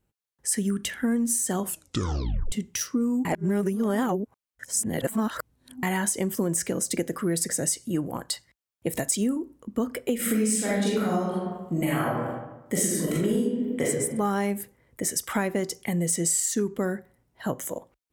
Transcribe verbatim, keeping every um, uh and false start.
So you turn self down to true badass influence skills to get the career success you want. If that's you, book a free strategy call now. This is with me, this is live, this is private, and this is super helpful.